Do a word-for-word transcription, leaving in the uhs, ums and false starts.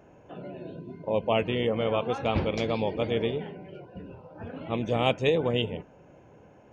और पार्टी हमें वापस काम करने का मौका दे रही है। हम जहाँ थे वहीं हैं।